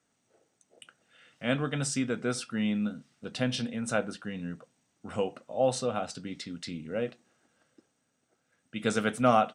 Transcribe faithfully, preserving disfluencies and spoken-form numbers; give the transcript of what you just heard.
And we're going to see that this green, the tension inside this green rope also has to be two T, right? Because if it's not,